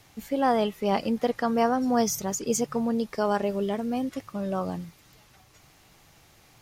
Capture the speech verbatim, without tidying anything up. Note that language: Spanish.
Filadelfia intercambiaba muestras y se comunicaba regularmente con Logan.